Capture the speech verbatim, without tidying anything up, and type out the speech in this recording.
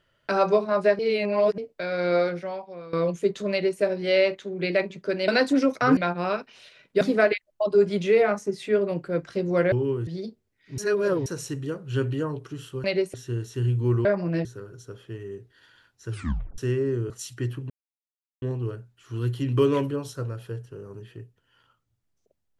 À avoir un verre énorme, euh, genre euh, on fait tourner les serviettes ou les lacs du Connemara. Il y en a toujours un, Mara. Il y en a qui va aller au D J, hein, c'est sûr, donc euh, prévois-le. Oh, vie. C'est ouais, ça c'est bien, j'aime bien en plus, ouais. Les... C'est c'est rigolo, à mon avis. Ça, ça fait ça fait euh, participer tout le monde, ouais. Je voudrais qu'il y ait une bonne ambiance à ma fête, euh, en effet.